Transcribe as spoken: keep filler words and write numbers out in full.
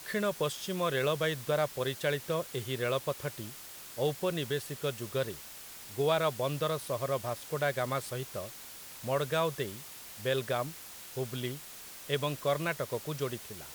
ଦକ୍ଷିଣ ପଶ୍ଚିମ ରେଳବାଇ ଦ୍ୱାରା ପରିଚାଳିତ ଏହି ରେଳପଥଟି ଔପନିବେଶିକ ଯୁଗରେ ଗୋଆର ବନ୍ଦର ସହର ଭାସ୍କୋ ଡା ଗାମା ସହିତ ମଡଗାଓ ଦେଇ ବେଲଗାମ୍, ହୁବଲି ଏବଂ କର୍ଣ୍ଣାଟକକୁ ଯୋଡ଼ିଥିଲା ।